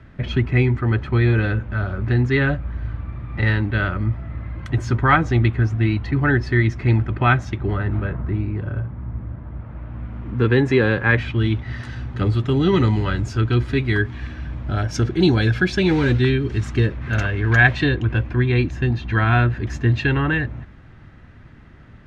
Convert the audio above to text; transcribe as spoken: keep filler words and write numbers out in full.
Actually came from a Toyota uh, Venza, and um, it's surprising because the two hundred series came with a plastic one, but the uh, the Venza actually comes with aluminum one, so go figure. Uh, so anyway, the first thing you want to do is get uh, your ratchet with a three eighths inch drive extension on it.